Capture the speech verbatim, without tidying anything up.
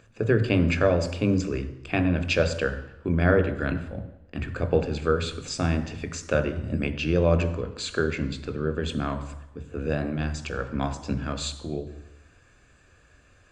Thither came Charles Kingsley, Canon of Chester, who married a Grenfell, and who coupled his verse with scientific study and made geological excursions to the river's mouth with the then master of Mostyn House School.